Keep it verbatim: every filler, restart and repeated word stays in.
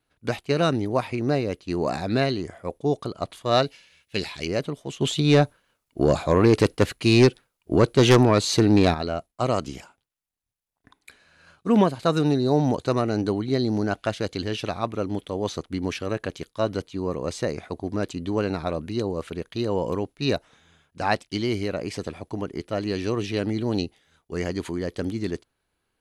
باحترام وحماية وأعمال حقوق الأطفال في الحياة الخصوصية وحرية التفكير والتجمع السلمي على أراضيها. روما تحتضن اليوم مؤتمرا دوليا لمناقشة الهجرة عبر المتوسط بمشاركة قادة ورؤساء حكومات دول عربية وأفريقية وأوروبية دعت إليه رئيسة الحكومة الإيطالية جورجيا ميلوني، ويهدف إلى تمديد